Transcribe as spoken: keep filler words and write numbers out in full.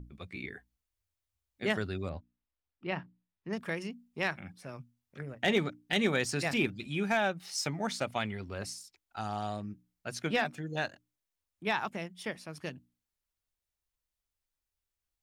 a book a year. It yeah. really will. Yeah. Isn't that crazy? Yeah. Mm. So anyway. Anyway, anyway so yeah. Steve, you have some more stuff on your list. Um, let's go yeah. through that. Yeah. Okay. Sure. Sounds good.